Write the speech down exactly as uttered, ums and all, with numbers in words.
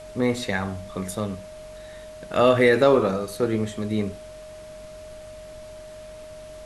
ماشي يا عم، خلصانة. اه، هي دولة، سوري، مش مدينة.